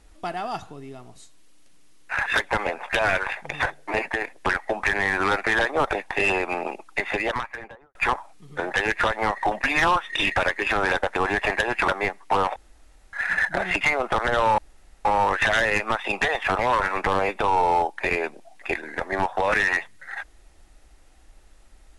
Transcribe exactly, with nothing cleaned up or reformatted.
para abajo, digamos. Exactamente, claro, exactamente, pues los cumplen durante el año, este, que sería más treinta y ocho, uh-huh. treinta y ocho años cumplidos, y para aquellos de la categoría ochenta y ocho también puedo. Uh-huh. Así que un torneo ya es más intenso, ¿no? Es un torneito que, que los mismos jugadores